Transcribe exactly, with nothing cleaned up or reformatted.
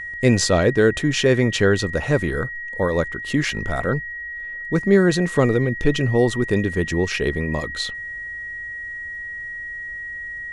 Inside, there are two shaving chairs of the heavier, or electrocution pattern, with mirrors in front of them and pigeonholes with individual shaving mugs.